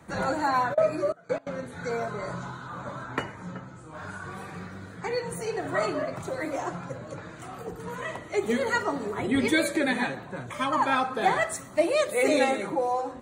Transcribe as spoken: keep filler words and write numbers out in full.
So happy. You can't even stand it. I didn't see the ring, Victoria. It didn't you, have a light. You're just going to have, how about that? That's fancy. Isn't that cool?